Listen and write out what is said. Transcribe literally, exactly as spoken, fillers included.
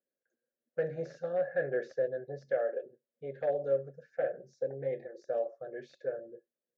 When he saw Henderson in his garden, he called over the fence and made himself understood.